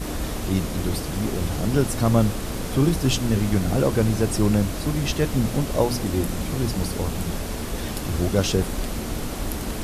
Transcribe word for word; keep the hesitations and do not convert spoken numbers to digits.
den Industrie- und Handelskammern, touristischen Regionalorganisationen sowie Städten und ausgewählten Tourismusorten. Die Hoga-Chef